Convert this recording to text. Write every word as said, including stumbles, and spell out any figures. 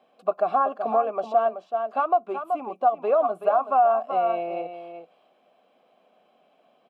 בקהל, כמו למשל, כמה ביצים מותר ביום, אז זהבה